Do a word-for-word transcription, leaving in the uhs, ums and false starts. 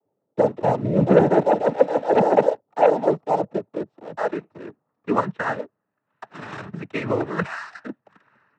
You want that? The game over.